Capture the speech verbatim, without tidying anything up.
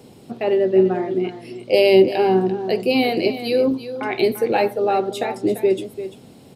competitive environment. And um, again, if you are into like the law of attraction, if you're